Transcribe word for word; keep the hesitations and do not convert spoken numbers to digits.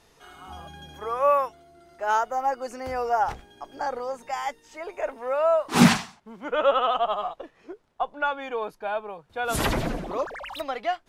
Bro कहा था ना कुछ नहीं होगा, अपना रोज का है, चिल कर ब्रो। अपना भी रोज का है ब्रो, चलो। ब्रो मैं मर गया?